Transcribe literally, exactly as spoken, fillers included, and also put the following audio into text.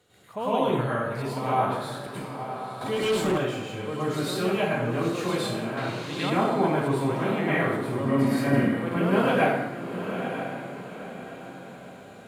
calling her his goddess. This relationship, where Drusilla had no choice in the matter. The young woman was already married to a Roman senator, but none of that